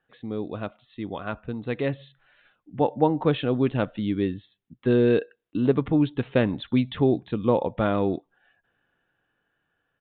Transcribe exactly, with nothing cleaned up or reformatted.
and we'll, we'll have to see what happens. I guess what one question I would have for you is the Liverpool's defence. We talked a lot about